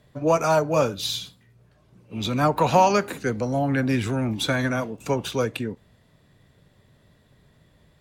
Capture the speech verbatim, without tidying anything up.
what I was. I was an alcoholic that belonged in these rooms, hanging out with folks like you.